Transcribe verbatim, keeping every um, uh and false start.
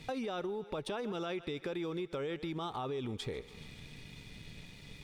અય્યારુ પચાઈમલાઈ ટેકરીઓની તળેટીમાં આવેલું છે.